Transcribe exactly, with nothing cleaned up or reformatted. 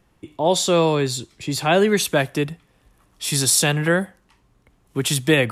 Also, is she's highly respected. She's a senator, which is big.